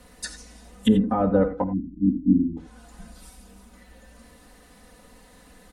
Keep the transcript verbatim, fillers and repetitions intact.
in other parts of the